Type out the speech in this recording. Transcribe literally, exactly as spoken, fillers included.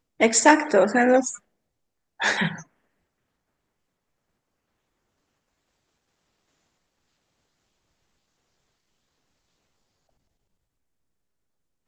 Exacto, o sea, no,